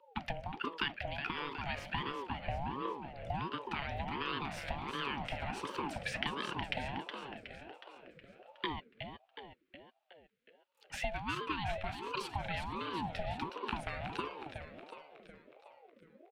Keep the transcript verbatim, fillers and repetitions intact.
Si domanda di non scorriamo niente, pesante.